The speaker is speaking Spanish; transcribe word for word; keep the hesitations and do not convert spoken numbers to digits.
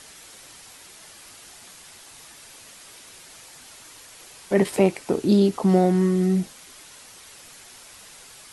Perfecto. Y como, mm,